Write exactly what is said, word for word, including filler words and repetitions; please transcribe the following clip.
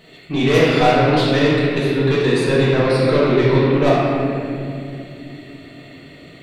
Nire jarramusleek ez lukete ezer irabaziko nire kontura?